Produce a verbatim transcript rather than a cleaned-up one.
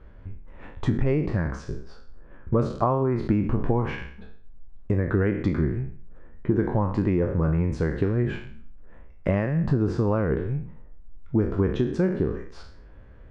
To pay taxes must always be proportioned, in a great degree, to the quantity of money in circulation, and to the celerity with which it circulates.